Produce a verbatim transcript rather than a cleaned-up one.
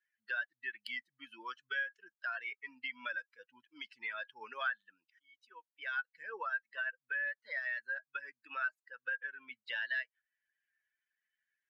ዳት ድርጊት ብዙዎች በጥርጣሬ እንዲመለከቱት ምክንያት ሆነዋል። ኢትዮጵያ ከህወሓት ጋር በተያያዘ በህግ ማስከበር እርምጃ ላይ